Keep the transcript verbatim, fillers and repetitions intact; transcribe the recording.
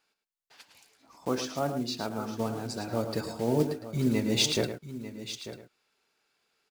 خوشحال میشوم با نظرات خود این نوشته